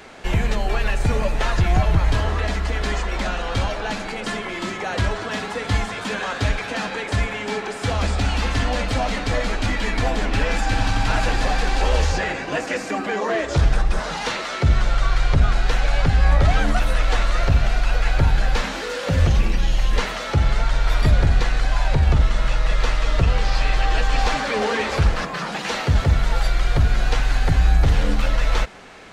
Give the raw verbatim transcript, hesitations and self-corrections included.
Let's get stupid rich.